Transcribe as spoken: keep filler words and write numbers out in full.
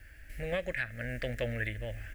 มึงว่ากูถามมันตรงๆเลยดีป่าววะ